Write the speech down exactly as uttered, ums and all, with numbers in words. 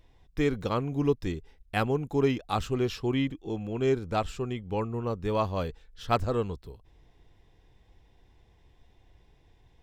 তের গানগুলোতে এমন করেই আসলে শরীর ও মনের দার্শনিক বর্ণনা দেওয়া হয় সাধারণত